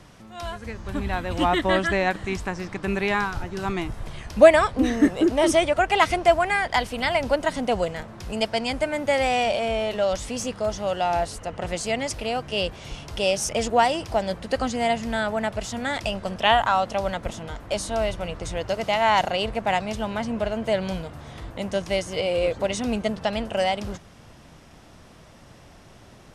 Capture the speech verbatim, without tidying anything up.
Es que, pues mira, de guapos, de artistas, es que tendría, ayúdame. Bueno, no sé, yo creo que la gente buena al final encuentra gente buena. Independientemente de eh, los físicos o las profesiones, creo que, que es, es guay cuando tú te consideras una buena persona encontrar a otra buena persona. Eso es bonito y sobre todo que te haga reír, que para mí es lo más importante del mundo. Entonces, eh, por eso me intento también rodear incluso